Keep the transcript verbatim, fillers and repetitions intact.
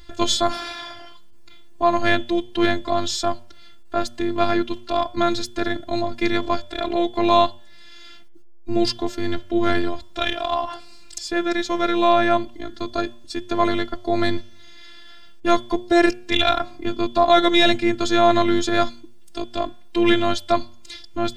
tuossa vanhojen tuttujen kanssa. Päästiin vähän jututtaa Manchesterin omaa kirjanvaihtaja Loukolaa, Muscofin puheenjohtajaa Severi Soverilaa ja, ja tota, sitten Valioliiga.comin Jaakko Perttilää. Ja tota, aika mielenkiintoisia analyysejä tota, tuli noista, noista